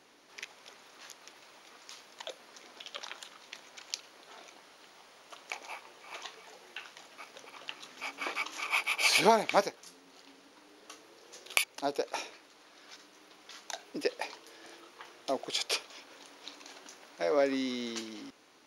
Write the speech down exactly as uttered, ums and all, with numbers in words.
座れ、待て待て見て、あ、落っこっちゃった。はい、終わり。